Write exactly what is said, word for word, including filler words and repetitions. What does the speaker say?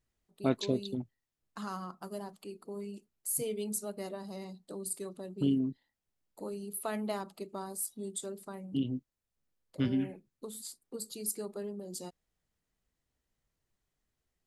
कि अच्छा कोई, अच्छा। हाँ अगर आपकी कोई सेविंग्स वगैरह है तो उसके ऊपर भी, हम्म कोई फंड है आपके पास, म्यूचुअल फंड, हम्म तो हम्म। उस उस चीज के ऊपर भी मिल जाए।